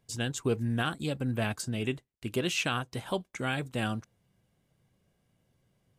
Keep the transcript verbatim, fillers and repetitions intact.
residents who have not yet been vaccinated to get a shot to help drive down